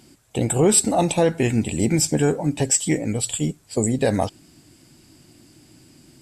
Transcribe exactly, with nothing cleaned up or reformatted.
Den größten Anteil bilden die Lebensmittel- und Textilindustrie sowie der Maschinen-